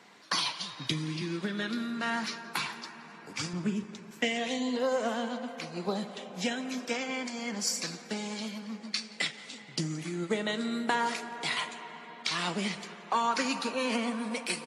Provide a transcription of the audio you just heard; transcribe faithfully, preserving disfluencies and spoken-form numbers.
Do you remember when we fell in love? We were young and innocent then. Do you remember how it all began? It